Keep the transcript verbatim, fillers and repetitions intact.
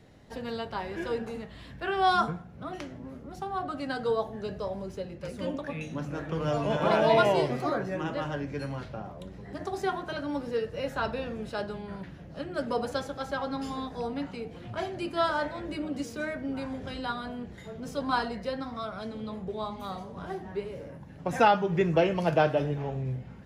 Na tayo, so hindi na. Pero, ay, masama ba ginagawa kung ganito ako magsalita? So, okay. Mas natural na. Oo, oo, kasi mapahalin ka ng mga tao. Ganito kasi ako talagang magsalita. Eh, sabi, masyadong, ano, nagbabasa kasi ako ng mga comment eh. Ay, hindi ka, ano, hindi mo deserve, hindi mo kailangan na sumali dyan ng, ano, ng bunganga mo. Ay, be. Pasabog din ba yung mga dadalhin mong